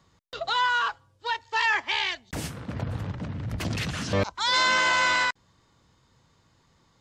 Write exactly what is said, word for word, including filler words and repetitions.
Off with their heads!